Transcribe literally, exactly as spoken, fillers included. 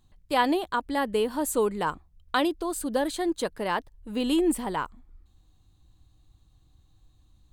त्याने आपला देह सोडला आणि तो सुदर्शन चक्रात विलीन झाला.